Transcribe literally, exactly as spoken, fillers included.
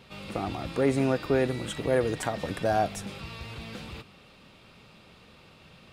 From our brazing liquid, we'll just go right over the top like that.